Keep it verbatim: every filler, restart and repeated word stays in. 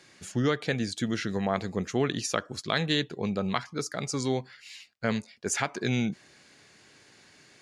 früher kennt, dieses typische Command and Control, ich sag, wo es lang geht und dann macht ihr das Ganze so. Ähm, das hat in